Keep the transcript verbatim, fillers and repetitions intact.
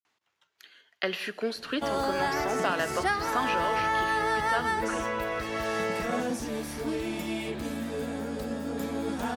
Elle fut construite en commençant par la porte Saint-Georges qui fut plus tard bouclée.